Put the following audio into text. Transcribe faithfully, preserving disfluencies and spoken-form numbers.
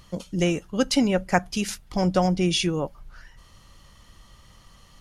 les retenir captifs pendant des jours.